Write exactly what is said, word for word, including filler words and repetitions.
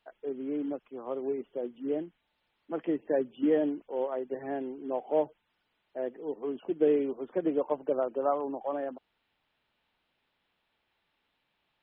celiyey markii hore way istaajiyeen markay istaajiyeen oo ay dhaheen noqo wuxuu isku dayay wuxuu iska dhigay qof gadaal gadaal u noqonaya